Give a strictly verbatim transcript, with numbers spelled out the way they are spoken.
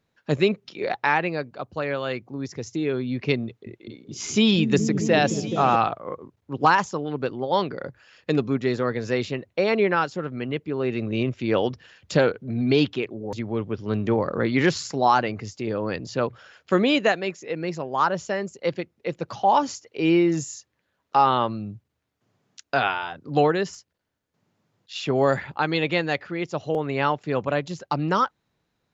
I think adding a, a player like Luis Castillo, you can see the success uh, last a little bit longer in the Blue Jays organization, and you're not sort of manipulating the infield to make it work as you would with Lindor, right? You're just slotting Castillo in. So for me, that makes it makes a lot of sense. If it if the cost is um, uh, Lourdes, sure. I mean, again, that creates a hole in the outfield, but I just I'm not.